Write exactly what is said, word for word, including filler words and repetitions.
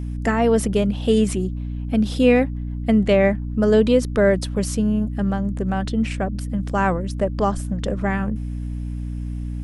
sky was again hazy, and here and there melodious birds were singing among the mountain shrubs and flowers that blossomed around.